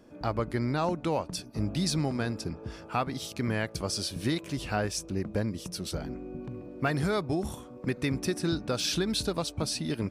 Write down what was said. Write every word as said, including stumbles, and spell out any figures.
Aber genau dort, in diesen Momenten, habe ich gemerkt, was es wirklich heißt, lebendig zu sein. Mein Hörbuch mit dem Titel »Das Schlimmste, was passieren